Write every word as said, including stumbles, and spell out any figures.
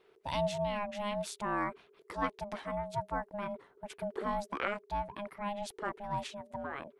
The engineer, James Starr, had collected the hundreds of workmen which composed the active and courageous population of the mine.